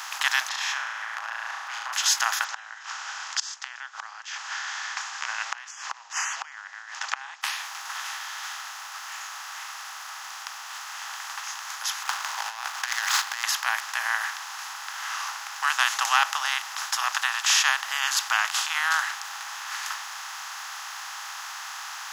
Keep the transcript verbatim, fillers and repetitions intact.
get into shit, but a bunch of stuff in there. Standard garage. And then a nice little foyer area at the back. There's a lot bigger space back there. Where that dilapidated, dilapidated shed is back here.